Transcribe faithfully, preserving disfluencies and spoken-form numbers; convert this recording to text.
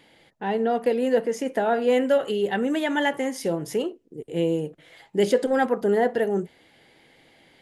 Ay, no, qué lindo, es que sí, estaba viendo y a mí me llama la atención, ¿sí? Eh, de hecho, tuve una oportunidad de preguntar